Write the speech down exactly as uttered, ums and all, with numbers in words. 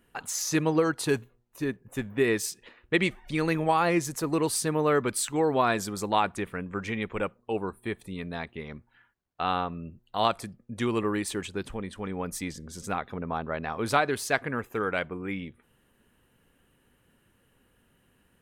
similar to, to, to this. Maybe feeling-wise, it's a little similar, but score-wise, it was a lot different. Virginia put up over fifty in that game. Um, I'll have to do a little research of the twenty twenty-one season because it's not coming to mind right now. It was either second or third, I believe.